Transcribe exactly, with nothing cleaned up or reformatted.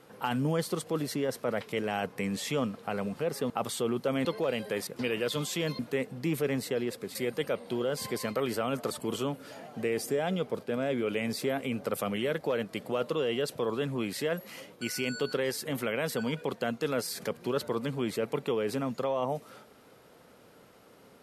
a nuestros policías para que la atención a la mujer sea absolutamente cuarenta y siete. Mira, ya son siete diferencial y especial, siete capturas que se han realizado en el transcurso de este año por tema de violencia intrafamiliar, cuarenta y cuatro de ellas por orden judicial y ciento tres en flagrancia. Muy importante las capturas por orden judicial porque obedecen a un trabajo